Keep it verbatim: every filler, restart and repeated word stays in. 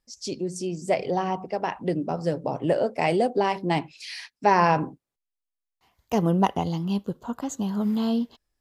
chị Lucy dạy live với các bạn, đừng bao giờ bỏ lỡ cái lớp live này. Và cảm ơn bạn đã lắng nghe buổi podcast ngày hôm nay.